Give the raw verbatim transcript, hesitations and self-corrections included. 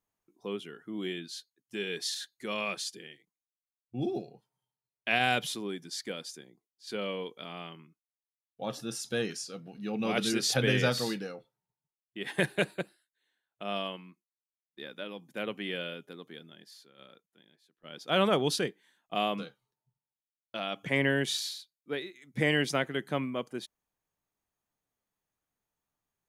closer who is disgusting. Ooh. Absolutely disgusting. So, um, watch this space. You'll know the news ten days after we do. Yeah. um, yeah, that'll that'll be a that'll be a nice uh nice surprise. I don't know. We'll see. Um, uh, Painter's like, Painter's not going to come up this.